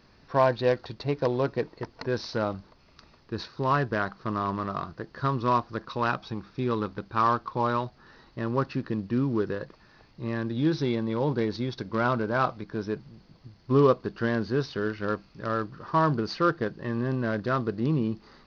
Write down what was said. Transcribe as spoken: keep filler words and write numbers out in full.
project to take a look at, at this uh, this flyback phenomena that comes off the collapsing field of the power coil and what you can do with it. And usually in the old days you used to ground it out because it blew up the transistors or, or harmed the circuit, and then uh, John Bedini